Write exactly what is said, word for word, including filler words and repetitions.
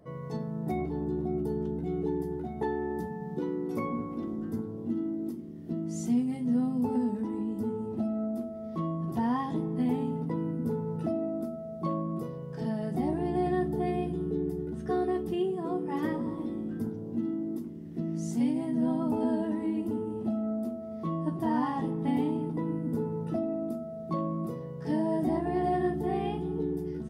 Singing, don't worry about a thing, 'cause every little thing's gonna be alright. Singing, don't worry about a thing, 'cause every little thing's